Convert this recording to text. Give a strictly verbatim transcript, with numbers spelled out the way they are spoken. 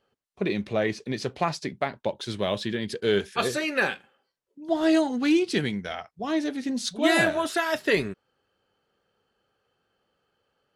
put it in place, and it's a plastic back box as well, so you don't need to earth it. I've seen that. Why aren't we doing that? Why is everything square? Yeah, what's that thing?